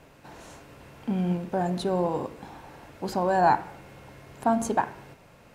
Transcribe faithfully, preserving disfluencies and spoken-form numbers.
嗯，不然就无所谓了，放弃吧。